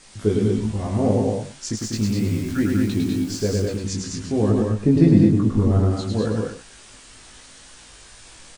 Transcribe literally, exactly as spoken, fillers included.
Further, Rameau, sixteen eighty-three to seventeen sixty-four, continued Couperin's work.